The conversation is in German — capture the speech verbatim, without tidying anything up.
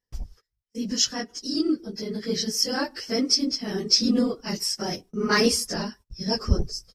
Sie beschreibt ihn und den Regisseur Quentin Tarantino als zwei Meister ihrer Kunst.